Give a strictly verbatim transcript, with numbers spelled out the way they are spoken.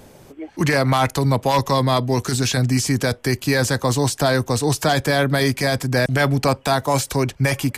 Ugye Márton nap alkalmából közösen díszítették ki ezek az osztályok az osztálytermeiket, de bemutatták azt, hogy nekik